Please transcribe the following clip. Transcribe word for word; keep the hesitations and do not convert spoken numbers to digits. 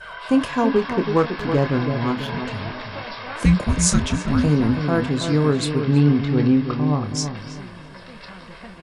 Think how we could work together in Washington. Think what such a plain and heart as yours would mean to a new cause.